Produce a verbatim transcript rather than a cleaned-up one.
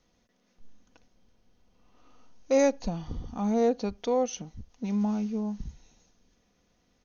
это а это тоже не мое